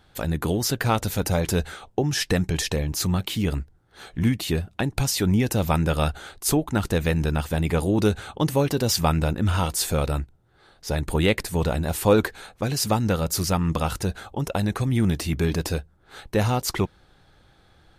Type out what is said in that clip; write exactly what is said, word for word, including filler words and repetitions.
auf eine große Karte verteilte, um Stempelstellen zu markieren. Lütje, ein passionierter Wanderer, zog nach der Wende nach Wernigerode und wollte das Wandern im Harz fördern. Sein Projekt wurde ein Erfolg, weil es Wanderer zusammenbrachte und eine Community bildete. Der Harzclub